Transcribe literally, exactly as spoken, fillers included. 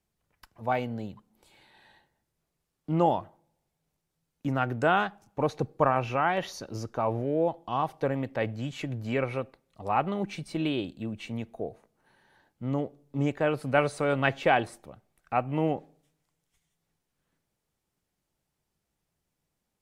войны. Но иногда просто поражаешься, за кого авторы методичек держат, ладно, учителей и учеников, ну, мне кажется, даже свое начальство. Одну